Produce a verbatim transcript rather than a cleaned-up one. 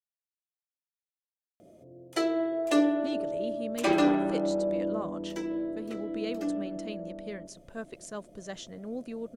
Legally, he may be quite fit to be at large, for he will be able to maintain the appearance of perfect self-possession in all the ordinary